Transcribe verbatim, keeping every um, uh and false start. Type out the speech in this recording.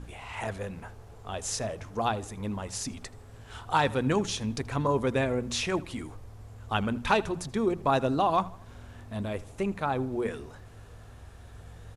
Heaven, I said, rising in my seat. I've a notion to come over there and choke you. I'm entitled to do it by the law, and I think I will.